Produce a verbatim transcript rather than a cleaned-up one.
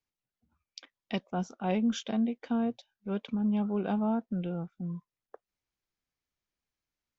Etwas Eigenständigkeit wird man ja wohl erwarten dürfen.